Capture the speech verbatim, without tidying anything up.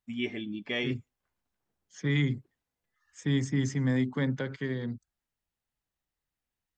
diez el Nikkei. Sí, sí, sí, sí, me di cuenta que,